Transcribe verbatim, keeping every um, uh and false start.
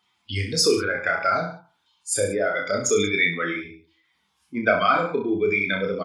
என்ன சொல்கிற தாத்தா? சரியாகத்தான் சொல்லுகிறேன் வள்ளி. இந்த மாரப்ப பூபதி நமது